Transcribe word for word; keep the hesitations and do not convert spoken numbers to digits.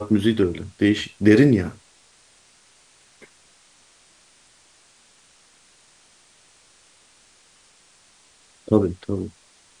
müziği de öyle. Değişik, derin ya. Tabii tabii.